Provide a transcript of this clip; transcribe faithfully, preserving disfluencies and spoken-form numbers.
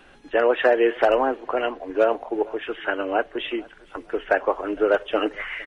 جناب شهری سلام عرض میکنم. امیدوارم خوب و خوش و سلامت باشید. همینطور سرکار خانم درخشان